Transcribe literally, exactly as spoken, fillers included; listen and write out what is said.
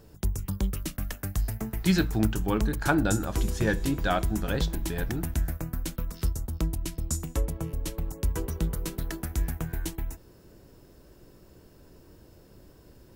Diese Punktewolke kann dann auf die C A D-Daten berechnet werden